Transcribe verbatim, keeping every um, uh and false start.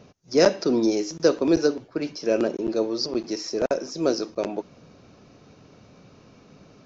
byatumye zidakomeza gukurikirana ingabo z'u Bugesera zimaze kwambuka